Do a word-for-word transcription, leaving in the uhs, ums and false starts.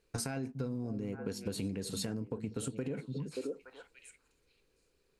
más alto, donde pues los ingresos sean un poquito superior.